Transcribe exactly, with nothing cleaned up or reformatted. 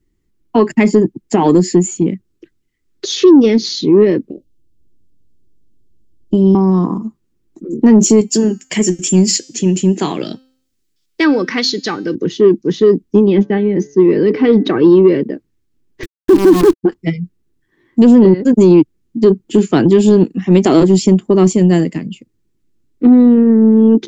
我开始找的实习，去年十月吧。哦，那你其实真开始挺挺挺早了。但我开始找的不是不是今年三月四月的，开始找一月的。okay. 就是你自己就就反正就是还没找到，就先拖到现在的感觉。嗯，